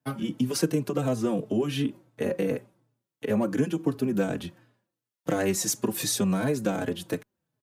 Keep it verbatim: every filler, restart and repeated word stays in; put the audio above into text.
E, e você tem toda a razão. Hoje é, é, é uma grande oportunidade para esses profissionais da área de tecnologia